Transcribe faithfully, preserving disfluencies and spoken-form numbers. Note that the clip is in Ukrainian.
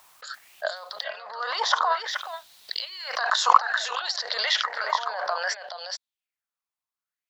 Потрібно було ліжко, ліжко. І так, що так дивлюсь, таке ліжко прикольне, там не там не